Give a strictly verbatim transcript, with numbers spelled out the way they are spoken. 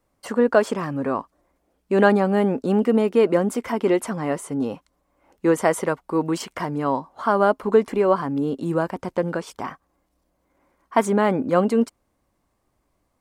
죽을 것이라 하므로 윤원영은 임금에게 면직하기를 청하였으니 요사스럽고 무식하며 화와 복을 두려워함이 이와 같았던 것이다. 하지만 영중